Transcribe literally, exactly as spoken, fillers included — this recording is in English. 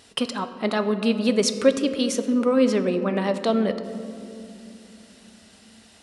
Get up, and I will give you this pretty piece of embroidery when I have done it.